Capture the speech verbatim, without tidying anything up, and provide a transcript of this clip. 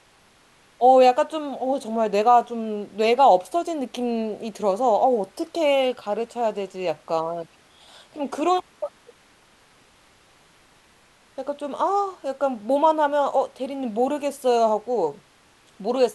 어, 약간 좀, 어, 정말 내가 좀, 뇌가 없어진 느낌이 들어서, 어, 어떻게 가르쳐야 되지? 약간. 좀 그런, 약간 좀, 아, 약간 뭐만 하면, 어, 대리님 모르겠어요 하고, 모르겠어요.